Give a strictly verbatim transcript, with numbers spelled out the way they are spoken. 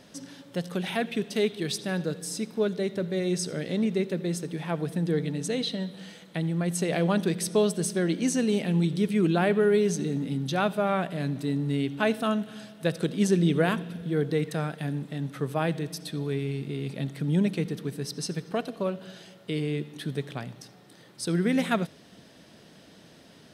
that could help you take your standard S Q L database or any database that you have within the organization, and you might say, I want to expose this very easily, and we give you libraries in, in Java and in uh, Python that could easily wrap your data and, and provide it to a, a, and communicate it with a specific protocol uh, to the client. So we really have a